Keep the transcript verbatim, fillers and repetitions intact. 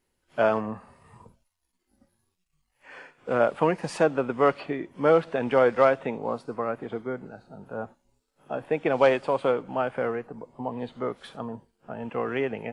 Um, uh, von Wright has said that the work he most enjoyed writing was The Varieties of Goodness, and uh, I think in a way it's also my favorite among his books. I mean, I enjoy reading it.